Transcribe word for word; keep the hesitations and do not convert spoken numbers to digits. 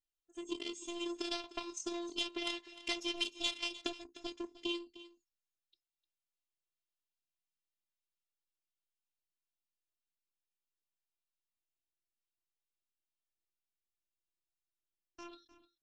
自己的心又得到放松，要不然感觉每天还都很多不平。